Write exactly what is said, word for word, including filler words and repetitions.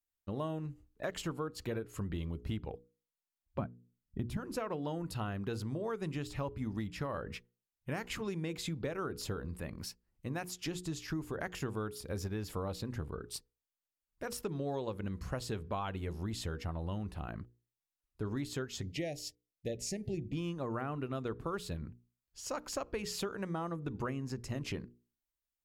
Alone, extroverts get it from being with people. But it turns out alone time does more than just help you recharge. It actually makes you better at certain things, and that's just as true for extroverts as it is for us introverts. That's the moral of an impressive body of research on alone time. The research suggests that simply being around another person sucks up a certain amount of the brain's attention.